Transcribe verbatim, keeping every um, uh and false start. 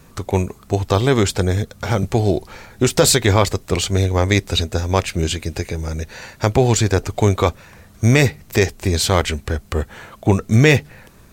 kun puhutaan levystä, niin hän puhuu, just tässäkin haastattelussa, mihin mä viittasin tähän Much Musicin tekemään, niin hän puhuu siitä, että kuinka me tehtiin sergeant Pepper, kun me